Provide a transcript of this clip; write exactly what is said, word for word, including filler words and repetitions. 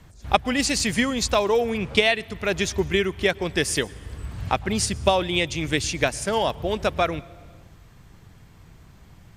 A Polícia Civil instaurou um inquérito para descobrir o que aconteceu. A principal linha de investigação aponta para um